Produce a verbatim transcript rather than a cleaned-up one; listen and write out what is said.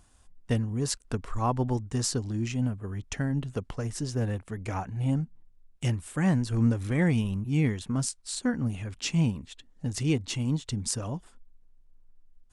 than risk the probable disillusion of a return to the places that had forgotten him, and friends whom the varying years must certainly have changed, as he had changed himself?